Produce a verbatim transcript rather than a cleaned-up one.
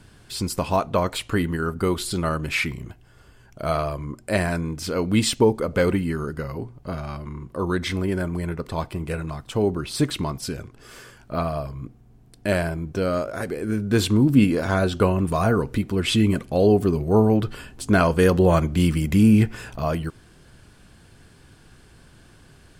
since the Hot Docs premiere of Ghosts in Our Machine. Um, and uh, we spoke about a year ago um, originally, and then we ended up talking again in October, six months in. Um, and uh, I, this movie has gone viral. People are seeing it all over the world. It's now available on D V D. Uh, you're